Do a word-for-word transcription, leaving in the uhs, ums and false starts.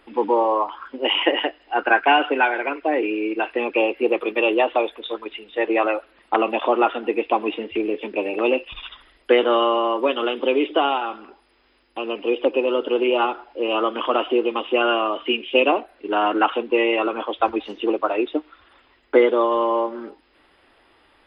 un poco atracadas en la garganta y las tengo que decir de primera ya. Sabes que soy muy sincero y a lo, a lo mejor la gente que está muy sensible siempre le duele. Pero bueno, la entrevista, la entrevista que del otro día eh, a lo mejor ha sido demasiado sincera y la, la gente a lo mejor está muy sensible para eso. Pero